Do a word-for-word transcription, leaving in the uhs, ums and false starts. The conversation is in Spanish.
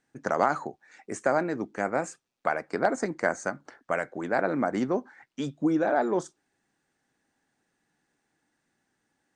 el trabajo. Estaban educadas para quedarse en casa, para cuidar al marido y cuidar a los